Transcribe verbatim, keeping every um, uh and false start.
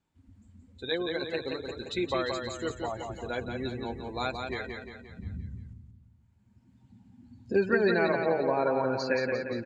Today we're going to take a look at the T-bars and strip washers that I've been using over the last year. There's really not a whole lot I want to say about these